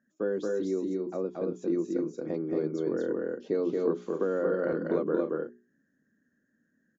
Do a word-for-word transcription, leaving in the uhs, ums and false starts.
Fur seals, elephant seals, and penguins were killed for fur and blubber.